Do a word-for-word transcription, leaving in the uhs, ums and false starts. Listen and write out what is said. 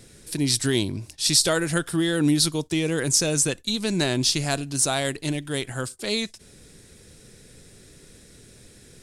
Tiffany's dream. She started her career in musical theater and says that even then she had a desire to integrate her faith